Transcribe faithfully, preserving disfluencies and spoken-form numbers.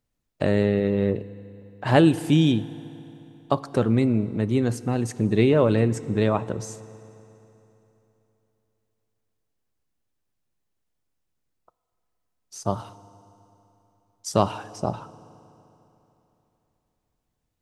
آه، هل في اكتر من مدينة اسمها الاسكندرية ولا هي الاسكندرية واحدة بس؟ صح صح صح.